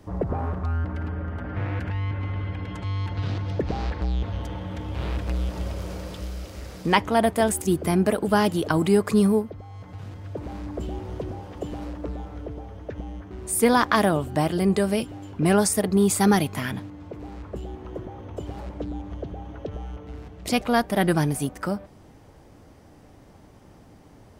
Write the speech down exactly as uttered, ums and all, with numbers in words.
Nakladatelství Tembr uvádí audioknihu Sila a Rolf Berlindovi Milosrdný Samaritán. Překlad Radovan Zítko.